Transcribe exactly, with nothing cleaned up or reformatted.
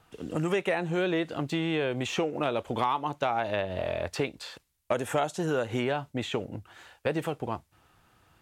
Og nu vil jeg gerne høre lidt om de missioner eller programmer, der er tænkt. Og det første hedder Hera-missionen. Hvad er det for et program?